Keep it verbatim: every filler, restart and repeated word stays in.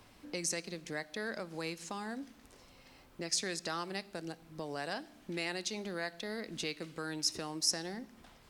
Executive Director of Wave Farm. Next here is Dominic Boletta, Managing Director, Jacob Burns Film Center.